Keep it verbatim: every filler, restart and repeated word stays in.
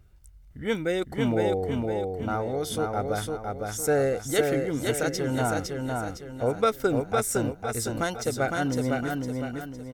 Wim be kumo na woso aba aba se yefi wim esa chirna oba fam asan eso kwanche ba anumin anumin